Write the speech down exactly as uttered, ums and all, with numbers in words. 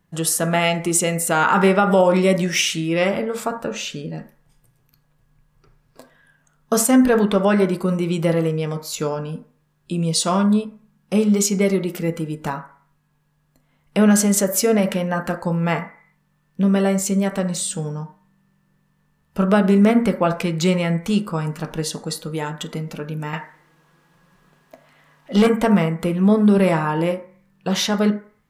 aggiustamenti, senza, aveva voglia di uscire e l'ho fatta uscire. Ho sempre avuto voglia di condividere le mie emozioni, i miei sogni e il desiderio di creatività. È una sensazione che è nata con me, non me l'ha insegnata nessuno. Probabilmente qualche gene antico ha intrapreso questo viaggio dentro di me. Lentamente il mondo reale lasciava il